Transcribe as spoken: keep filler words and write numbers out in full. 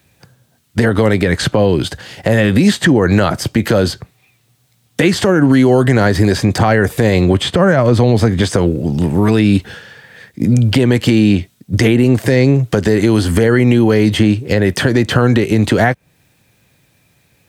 they're going to get exposed. And these two are nuts because they started reorganizing this entire thing, which started out as almost like just a really gimmicky dating thing, but that it was very new agey, and it they turned it into act.